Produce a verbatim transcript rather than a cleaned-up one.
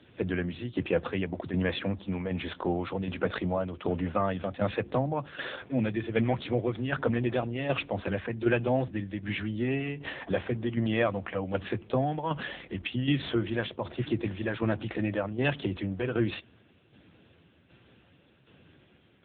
fête de la musique, et puis après il y a beaucoup d'animations qui nous mènent jusqu'aux journées du patrimoine autour du vingt et vingt et un septembre. On a des événements qui vont revenir comme l'année dernière, je pense à la fête de la danse dès le début juillet, la fête des Lumières donc là au mois de septembre, et puis ce village sportif qui était le village olympique l'année dernière qui a été une belle réussite.